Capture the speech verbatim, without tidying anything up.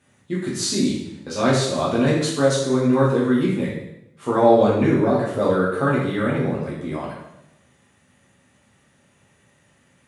You could see, as I saw, the night express going north every evening. For all one knew, Rockefeller or Carnegie or anyone might be on it.